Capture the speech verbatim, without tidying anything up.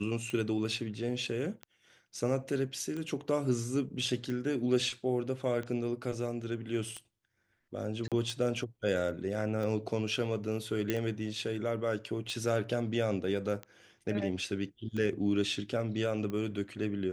uzun sürede ulaşabileceğin şeye sanat terapisiyle çok daha hızlı bir şekilde ulaşıp orada farkındalık kazandırabiliyorsun. Bence bu açıdan çok değerli. Yani o konuşamadığın, söyleyemediğin şeyler belki o çizerken bir anda ya da ne bileyim Evet. işte bir kille uğraşırken bir anda böyle dökülebiliyor.